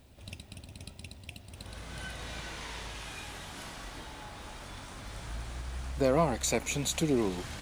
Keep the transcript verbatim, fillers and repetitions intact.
There are exceptions to the rule.